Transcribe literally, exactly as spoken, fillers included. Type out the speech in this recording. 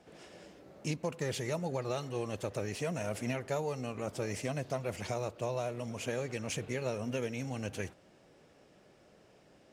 y porque sigamos guardando nuestras tradiciones. Al fin y al cabo, las tradiciones están reflejadas todas en los museos y que no se pierda de dónde venimos en nuestra historia.